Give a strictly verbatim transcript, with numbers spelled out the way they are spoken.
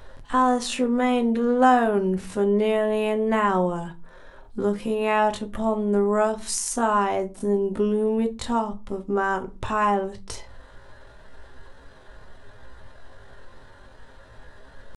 Alice remained alone for nearly an hour, looking out upon the rough sides and gloomy top of Mount Pilot.